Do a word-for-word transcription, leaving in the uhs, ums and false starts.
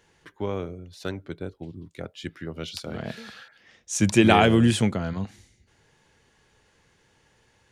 quoi, euh, cinq peut-être, ou, ou quatre, je sais plus, enfin je sais rien. Ouais. C'était mais, la révolution quand même. Hein.